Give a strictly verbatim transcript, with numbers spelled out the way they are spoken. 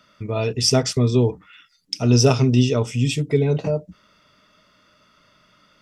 Weil ich sag's mal so, alle Sachen, die ich auf YouTube gelernt habe,